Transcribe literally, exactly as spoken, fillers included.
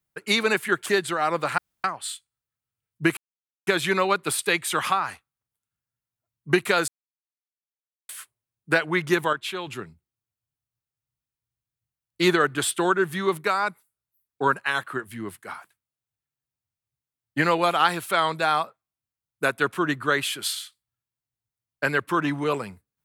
even if your kids are out of the house. Because you know what? The stakes are high. Because that we give our children either a distorted view of God or an accurate view of God. You know what? I have found out that they're pretty gracious and they're pretty willing